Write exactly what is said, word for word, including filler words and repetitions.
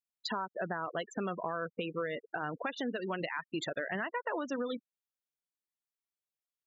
talk about like some of our favorite um, questions that we wanted to ask each other. And I thought that was a really